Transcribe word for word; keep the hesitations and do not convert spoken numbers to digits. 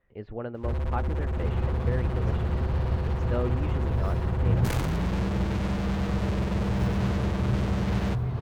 is one of the most popular fish and very delicious, though usually not sustainable.